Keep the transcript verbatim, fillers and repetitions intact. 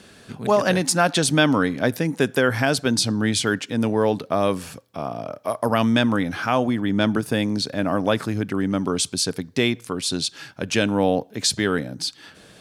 Well, and it's not just memory. I think that there has been some research in the world of uh, around memory and how we remember things and our likelihood to remember a specific date versus a general experience.